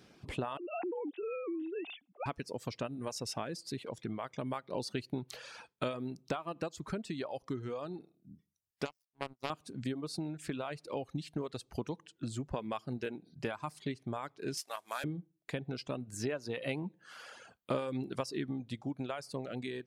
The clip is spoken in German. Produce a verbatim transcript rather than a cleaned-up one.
Plan. Ich habe jetzt auch verstanden, was das heißt, sich auf dem Maklermarkt ausrichten. Ähm, daran, dazu könnte ja auch gehören, dass man sagt, wir müssen vielleicht auch nicht nur das Produkt super machen, denn der Haftpflichtmarkt ist nach meinem Kenntnisstand sehr, sehr eng, ähm, was eben die guten Leistungen angeht,